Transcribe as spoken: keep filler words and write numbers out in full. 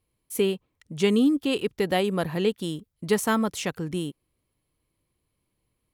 سے جنین کے ابتدائی مرحلے کی جسامت شکل دی ۔